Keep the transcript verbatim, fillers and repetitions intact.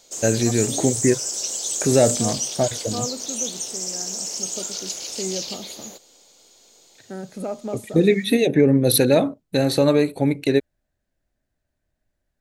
Tercih ediyorum. Kumpir, kızartma, Sağ, haşlama. sağlıklı da bir şey yani aslında patates şey yaparsan. Ha, Bak kızartmazsan. şöyle bir şey yapıyorum mesela. Yani sana belki komik gelebilir.